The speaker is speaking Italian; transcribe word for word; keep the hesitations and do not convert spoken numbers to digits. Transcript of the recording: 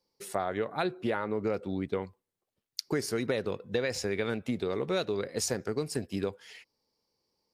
Fabio al piano gratuito. Questo, ripeto, deve essere garantito dall'operatore, è sempre consentito